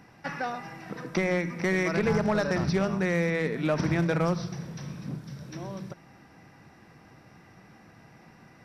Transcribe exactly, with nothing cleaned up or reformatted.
¿Qué, qué, ¿Qué le llamó la atención de la opinión de Ross?